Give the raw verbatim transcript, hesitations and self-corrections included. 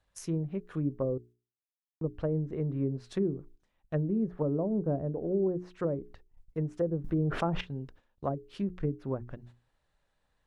seen hickory bows, the Plains Indians too, and these were longer and always straight, instead of being fashioned like Cupid's weapon.